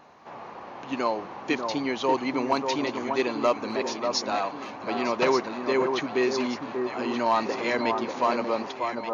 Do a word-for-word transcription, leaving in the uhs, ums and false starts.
you know, fifteen years old, or even one teenager who didn't love the Mexican style. But, you know, they were they were too busy, uh, you know, on the air making fun of them.